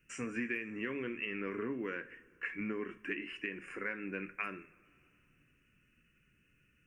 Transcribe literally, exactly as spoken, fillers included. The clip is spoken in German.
Lassen Sie den Jungen in Ruhe, knurrte ich den Fremden an.